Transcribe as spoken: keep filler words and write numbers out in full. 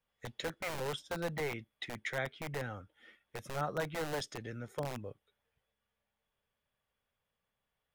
It took me most of the day to track you down. It's not like you're listed in the phone book.